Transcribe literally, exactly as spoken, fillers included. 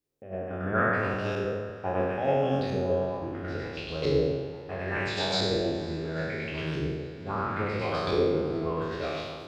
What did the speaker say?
And that's why not